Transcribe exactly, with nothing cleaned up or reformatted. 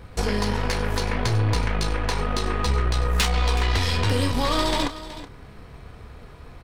But it won't.